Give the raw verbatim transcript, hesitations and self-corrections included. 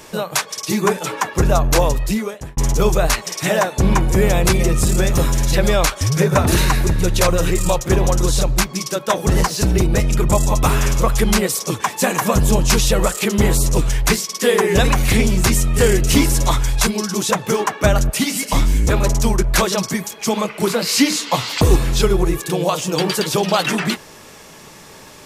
地轨不知道我地位，楼板海南嗯，原来你的滋味。下面陪伴我要叫的黑猫，别在网络上逼逼叨叨，活在现实里每一个 rap rap rockin' mirrors， 在你放纵就像 rockin' mirrors。This day let me clean this dirty， 啊，进入路上被我摆了 tease， 啊，两百度的烤箱 beef 装满裹上西施，啊，手里我的童话，寻找红色的筹码，牛逼。